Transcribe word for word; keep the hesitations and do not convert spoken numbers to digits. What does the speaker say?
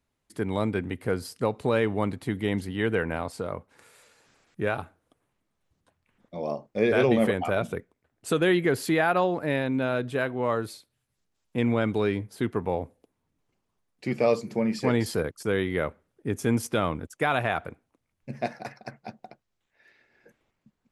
in London because they'll play one to two games a year there now. So, yeah. Oh, well. It, That'd be fantastic. Happen. So there you go. Seattle and uh, Jaguars in Wembley, Super Bowl. twenty twenty-six. twenty-six. There you go. It's in stone. It's got to happen.